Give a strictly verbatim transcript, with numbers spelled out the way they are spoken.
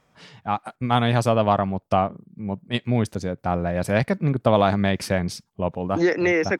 Ja mä en ole ihan sata varma, mutta, mutta muistaisin, että tälleen. Ja se ehkä niin kuin, tavallaan ihan make sense lopulta. Ja, niin, se,